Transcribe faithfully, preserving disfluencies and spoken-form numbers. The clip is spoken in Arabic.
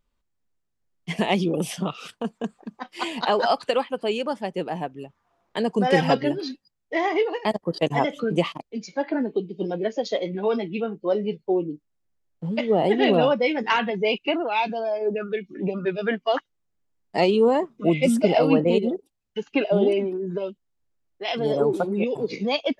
أيوه صح. أو أكتر واحدة طيبة فهتبقى هبلة. أنا ما كنت لا ما الهبلة. كانوش أيوه أنا كنت أنا الهبلة، كنت دي حقيقة. أنتِ فاكرة أنا كنت في المدرسة ش اللي هو نجيبة متولي الفوني، أيوه، اللي هو أيوه، دايمًا قاعدة أذاكر وقاعدة جنب الف جنب باب الفصل، أيوه، باحب والديسك أوي الأولاني. كده، الديسك إمم، الأولاني بالضبط. لأ ب ده لو و فاكرة ويو وخناقة